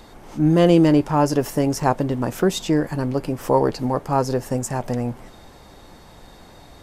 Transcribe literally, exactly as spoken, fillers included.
Many, many positive things happened in my first year, and I'm looking forward to more positive things happening